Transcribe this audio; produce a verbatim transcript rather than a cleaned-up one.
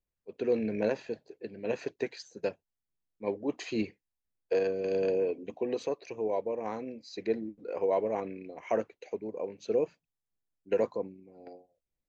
قلت له ان ملف ان ملف التكست ده موجود فيه آه لكل سطر هو عبارة عن سجل، هو عبارة عن حركة حضور أو انصراف لرقم